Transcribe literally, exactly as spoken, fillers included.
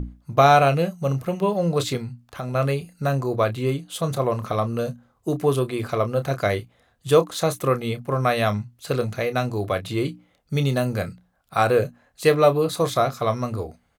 बारानो मोनफ्रोमबो अंगसिम थांनानै नांगौ बादियै सनसालन खालामनो उपयोगी खालामनो थाखाय योग शास्त्रनि प्राणायाम सोलोंथाय नांगौ बादियै मिनिनांगोन आरो जेब्लाबो सरसा खालामनांगौ।